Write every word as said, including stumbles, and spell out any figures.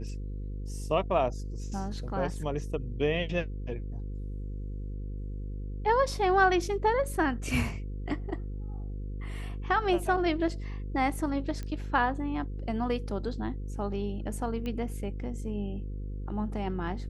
Só clássicos. Só os Então parece clássicos. uma lista bem genérica. Eu achei uma lista interessante. Realmente são livros, né? São livros que fazem. a- Eu não li todos, né? Só li, eu só li Vidas Secas e A Montanha Mágica.